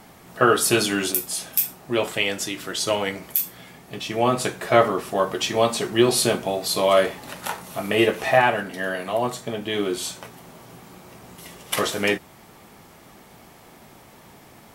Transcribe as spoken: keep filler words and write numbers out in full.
pair of scissors. It's real fancy for sewing, and she wants a cover for it, but she wants it real simple. So I I made a pattern here, and all it's going to do is, of course I made